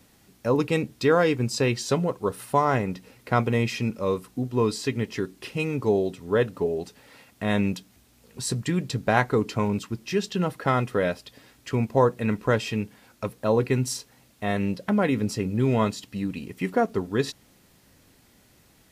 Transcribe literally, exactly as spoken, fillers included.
elegant, dare I even say somewhat refined combination of Hublot's signature King Gold red gold and subdued tobacco tones with just enough contrast to impart an impression of elegance and I might even say nuanced beauty. If you've got the wrist